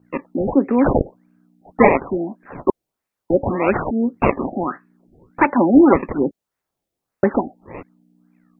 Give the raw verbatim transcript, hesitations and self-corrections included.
没事多说。第二天，我同罗西打电话，他同意我的决定。我想，